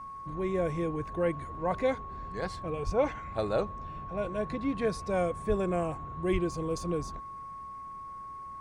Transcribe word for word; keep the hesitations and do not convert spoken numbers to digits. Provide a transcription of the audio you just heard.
We are here with Greg Rucker. Yes. Hello, sir. Hello. Hello. Now, could you just uh, fill in our readers and listeners